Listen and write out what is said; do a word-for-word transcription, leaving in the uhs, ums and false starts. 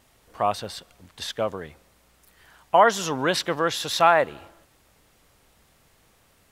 process of discovery. Ours is a risk-averse society.